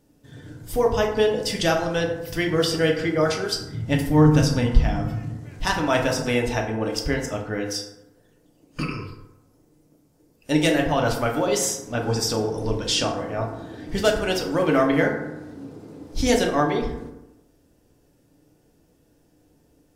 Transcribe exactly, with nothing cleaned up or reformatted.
Four pikemen, two javelinmen, three mercenary Cretan archers, and four Thessalian cav. Half of my Thessalians having one experience upgrades. And again, I apologize for my voice. My voice is still a little bit shot right now. Here's my opponent's Roman army here. He has an army